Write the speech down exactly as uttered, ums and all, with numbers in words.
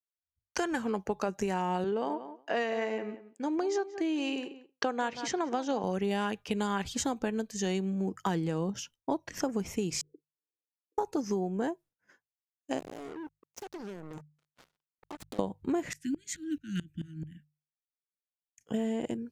Δεν έχω να πω κάτι άλλο. Ε, νομίζω ότι το να αρχίσω να βάζω όρια και να αρχίσω να παίρνω τη ζωή μου αλλιώς, ότι θα βοηθήσει. Θα το δούμε. Ε, θα το δούμε. Αυτό. Μέχρι στιγμής όλα καλά πάνε. Ε,